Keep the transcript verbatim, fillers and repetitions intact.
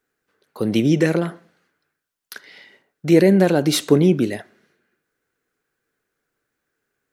condividerla, di renderla disponibile.